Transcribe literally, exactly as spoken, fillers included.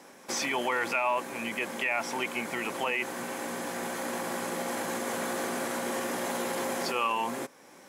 seal wears out and you get gas leaking through the plate. So